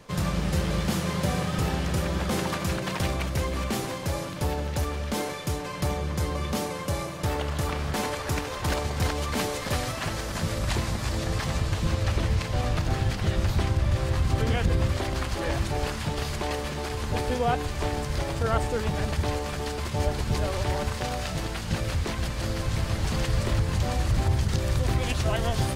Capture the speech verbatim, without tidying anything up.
Left for us thirty minutes. We'll finish my run.